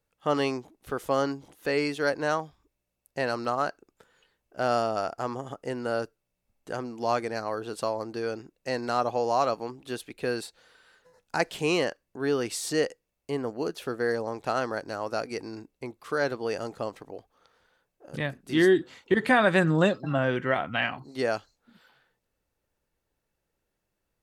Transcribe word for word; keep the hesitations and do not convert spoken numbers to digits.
hunting for fun phase right now, and I'm not. Uh, I'm in the, I'm logging hours. That's all I'm doing, and not a whole lot of them, just because I can't really sit in the woods for a very long time right now without getting incredibly uncomfortable. Uh, yeah, these, you're you're kind of in limp mode right now. Yeah.